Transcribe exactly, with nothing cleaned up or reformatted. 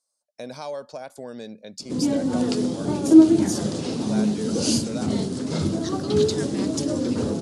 and how our platform and, and team stack up to the market. So glad you stood out. How can we turn back to